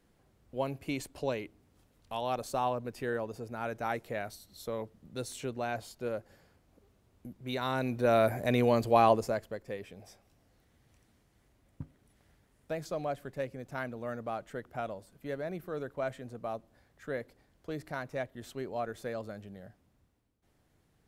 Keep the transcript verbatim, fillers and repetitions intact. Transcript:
one-piece plate, all out of solid material. This is not a die cast, so this should last uh, beyond uh, anyone's wildest expectations. Thanks so much for taking the time to learn about Trich pedals. If you have any further questions about Trich, please contact your Sweetwater sales engineer.